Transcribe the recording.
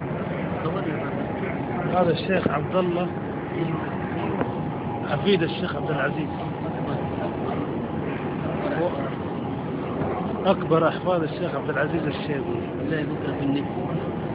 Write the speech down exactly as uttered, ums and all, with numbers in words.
هذا الشيخ عبد الله حفيد الشيخ عبد العزيز، أكبر أحفاد الشيخ عبد العزيز الشيبي.